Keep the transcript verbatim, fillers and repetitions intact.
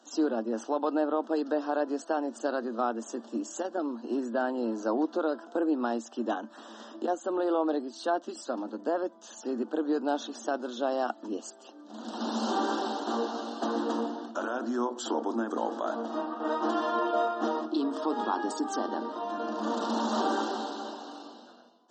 Radija Slobodna Evropa i B H radio stanica Radio dvadeset sedam, izdanje za utorak, prvi majski dan. Ja sam Lila Omregić-Ćatić, s vama do devet, slijedi prvi od naših sadržaja vijesti. Radio Slobodna Evropa. Info dvadeset sedam.